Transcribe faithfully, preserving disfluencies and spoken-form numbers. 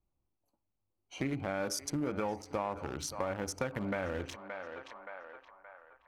She has two adult daughters by her second marriage.